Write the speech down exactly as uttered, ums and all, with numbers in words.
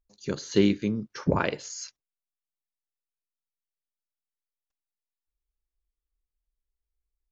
you're saving twice.